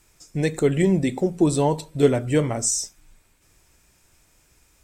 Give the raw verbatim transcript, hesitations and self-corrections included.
n'est que l'une des composantes de la biomasse.